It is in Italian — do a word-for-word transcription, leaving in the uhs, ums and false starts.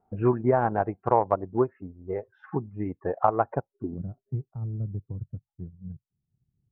Giuliana ritrova le due figlie sfuggite alla cattura e alla deportazione.